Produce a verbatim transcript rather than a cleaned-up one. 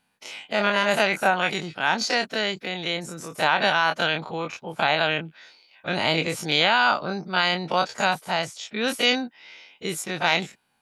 Ja, meine einerseits sagen, okay, die Brandstätte, ich bin Lebens- und Sozialberaterin, Coach, Profilerin und einiges mehr. Und mein Podcast heißt Spürsinn, ist für Feinfühliger